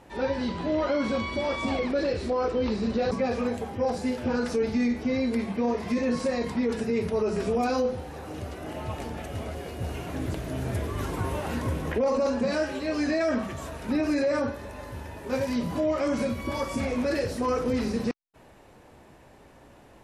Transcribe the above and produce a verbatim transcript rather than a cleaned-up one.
four hours and forty-eight minutes mark, ladies and gentlemen, for Prostate Cancer U K. We've got UNICEF here today for us as well. Well done, Bert. Nearly there. Nearly there. Look at the four hours and forty-eight minutes mark, ladies and gentlemen.